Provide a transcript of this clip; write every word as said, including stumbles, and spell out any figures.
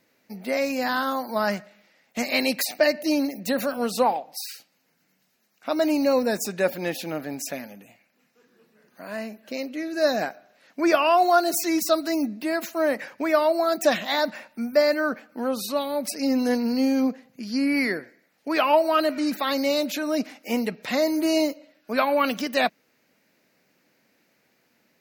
day out, like, and expecting different results. How many know that's the definition of insanity? Right? Can't do that. We all want to see something different. We all want to have better results in the new year. We all want to be financially independent. We all want to get that